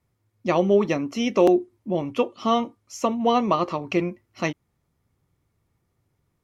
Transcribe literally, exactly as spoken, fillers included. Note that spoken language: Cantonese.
有無人知道黃竹坑深灣碼頭徑係